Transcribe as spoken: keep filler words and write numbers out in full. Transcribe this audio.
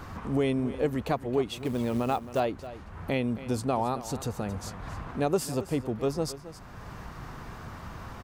when every couple of weeks you're giving them an update and there's no answer to things. Now this is a people business.